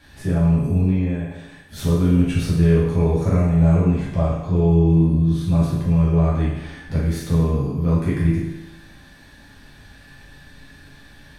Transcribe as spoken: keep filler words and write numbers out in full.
únie, sledujeme, čo sa deje okolo ochrany národných parkov z nástupom novej vlády, takisto veľké kritiky.